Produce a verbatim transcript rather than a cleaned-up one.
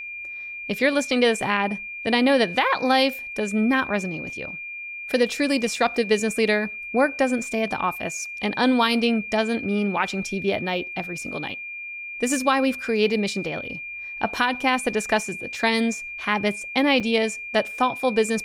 If you're listening to this ad, then I know that that life does not resonate with you. For the truly disruptive business leader, work doesn't stay at the office, and unwinding doesn't mean watching T V at night every single night. This is why we've created Mission Daily, a podcast that discusses the trends, habits, and ideas that thoughtful business